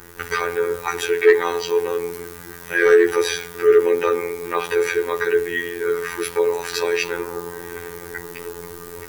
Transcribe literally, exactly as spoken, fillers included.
keine Einzelgänger, sondern, naja, irgendwas würde man dann nach der Filmakademie äh, Fußball aufzeichnen.